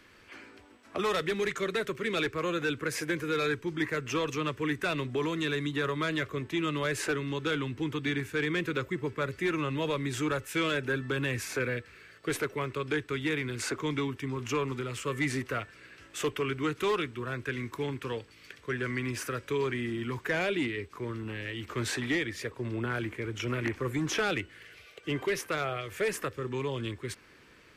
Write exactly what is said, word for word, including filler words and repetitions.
Allora, abbiamo ricordato prima le parole del Presidente della Repubblica Giorgio Napolitano. Bologna e l'Emilia Romagna continuano a essere un modello, un punto di riferimento e da qui può partire una nuova misurazione del benessere. Questo è quanto ha detto ieri nel secondo e ultimo giorno della sua visita sotto le due torri, durante l'incontro con gli amministratori locali e con i consiglieri sia comunali che regionali e provinciali. In questa festa per Bologna, in questo